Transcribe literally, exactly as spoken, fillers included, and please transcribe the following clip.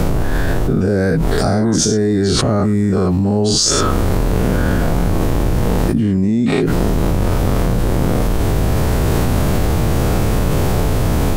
that I would say is probably the most unique